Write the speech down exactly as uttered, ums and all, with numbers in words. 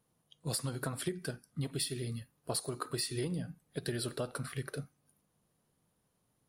В основе конфликта не поселение, поскольку поселение — это результат конфликта.